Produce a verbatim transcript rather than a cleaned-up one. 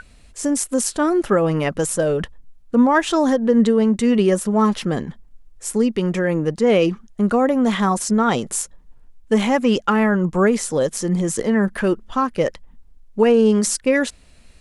Since the stone-throwing episode, the marshal had been doing duty as watchman, sleeping during the day and guarding the house nights, the heavy iron bracelets in his inner coat pocket weighing scarce